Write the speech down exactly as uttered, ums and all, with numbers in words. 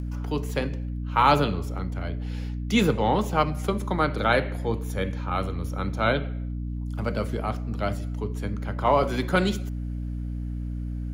Prozent Haselnussanteil. Diese Bons haben fünf Komma drei Prozent Haselnussanteil, aber dafür achtunddreißig Prozent Kakao. Also Sie können nicht